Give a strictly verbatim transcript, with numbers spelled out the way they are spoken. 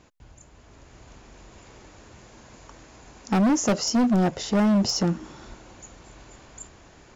а мы совсем не общаемся